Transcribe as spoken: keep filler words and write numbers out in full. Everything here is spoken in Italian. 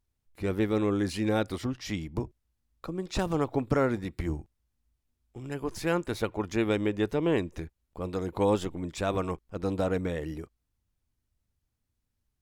che avevano lesinato sul cibo, cominciavano a comprare di più. Un negoziante si accorgeva immediatamente quando le cose cominciavano ad andare meglio.